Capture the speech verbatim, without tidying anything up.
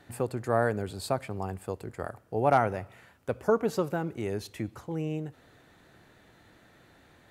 filter dryer and there's a suction line filter dryer. Well, what are they? The purpose of them is to clean